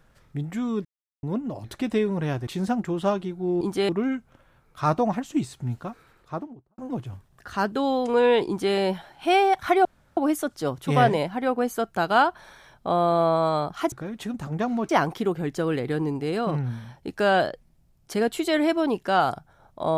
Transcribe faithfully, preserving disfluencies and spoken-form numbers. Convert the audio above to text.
민주당은 어떻게 대응을 해야 돼? 진상조사기구를 가동할 수 있습니까? 가동 못하는 거죠. 가동을 이제 해 하려고 했었죠. 초반에 예. 하려고 했었다가 어 하지 지금 당장 못지 않기로 결정을 내렸는데요. 음. 그러니까 제가 취재를 해보니까. 어,